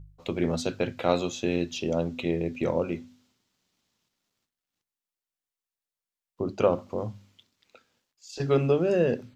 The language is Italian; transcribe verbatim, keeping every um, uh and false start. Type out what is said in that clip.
prima, sai per caso se c'è anche Pioli? Purtroppo? Secondo me.